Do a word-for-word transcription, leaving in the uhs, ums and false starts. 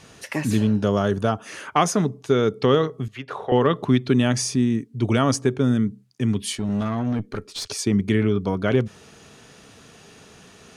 Living the life, да. Аз съм от този вид хора, които някакси до голяма степен емоционално и практически са емигрирали от България.